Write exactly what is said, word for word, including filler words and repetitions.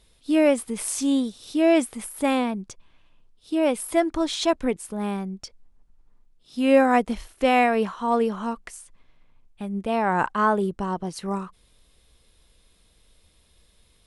Here is the sea, here is the sand, here is simple shepherd's land. Here are the fairy hollyhocks, and there are Ali Baba's rock.